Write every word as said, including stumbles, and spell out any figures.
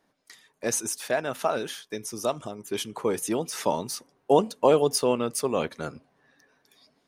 Es ist ferner falsch, den Zusammenhang zwischen Kohäsionsfonds und Eurozone zu leugnen.